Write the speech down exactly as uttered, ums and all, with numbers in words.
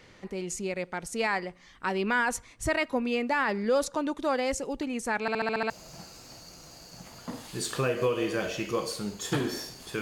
ante el cierre parcial. Además, se recomienda a los conductores utilizar la... This clay body's actually got some tooth